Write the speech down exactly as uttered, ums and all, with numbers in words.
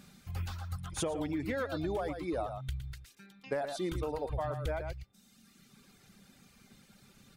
So when you hear a new idea that seems a little far-fetched,